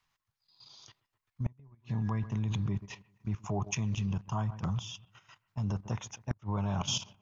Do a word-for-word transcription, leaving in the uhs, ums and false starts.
Maybe we can wait a little bit before changing the titles and the text everywhere else.